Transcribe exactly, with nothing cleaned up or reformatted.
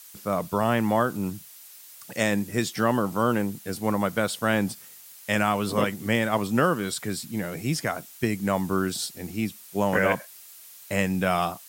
uh, Brian Martin, and his drummer Vernon is one of my best friends. And I was like, man, I was nervous because, you know, he's got big numbers and he's blowing right. up. And uh,